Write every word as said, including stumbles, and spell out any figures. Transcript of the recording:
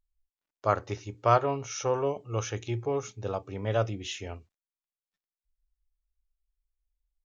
Participaron solo los equipos de la Primera División.